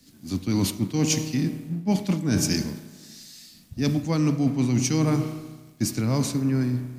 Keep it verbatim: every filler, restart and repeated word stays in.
за той лоскуточок, і Бог торкнеться його. Я буквально був позавчора, підстригався в нього.